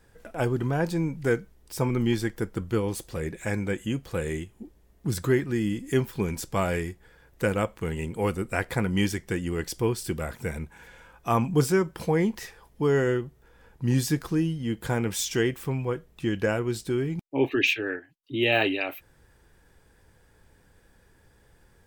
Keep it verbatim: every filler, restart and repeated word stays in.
I would imagine that some of the music that the Bills played and that you play was greatly influenced by that upbringing or the, that kind of music that you were exposed to back then. Um, was there a point where musically you kind of strayed from what your dad was doing? Oh, for sure. Yeah, yeah.